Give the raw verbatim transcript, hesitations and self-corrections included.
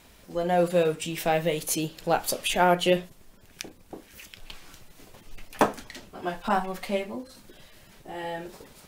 Lenovo G five eighty laptop charger. My pile of cables. Um,